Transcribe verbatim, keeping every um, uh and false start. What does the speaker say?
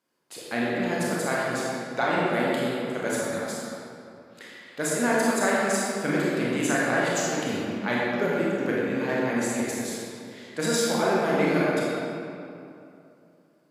einem Inhaltsverzeichnis dein Ranking verbessern kannst. Das Inhaltsverzeichnis vermittelt dem Leser gleich zu Beginn einen Überblick über den Inhalt eines Textes. Das ist vor allem bei längeren Artikeln